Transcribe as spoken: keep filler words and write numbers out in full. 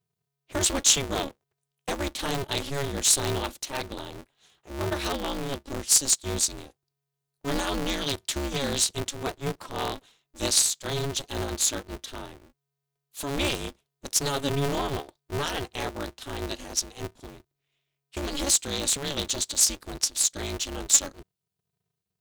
Here's what she wrote. Every time I hear your sign-off tagline, I wonder how long you'll persist using it. We're now nearly two years into what you call this strange and uncertain time. For me, it's now the new normal, not an aberrant time that has an endpoint. Human history is really just a sequence of strange and uncertain